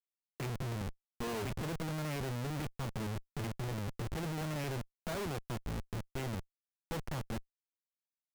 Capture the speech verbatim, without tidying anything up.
We could have eliminated movie companies. We could have eliminated cellular companies.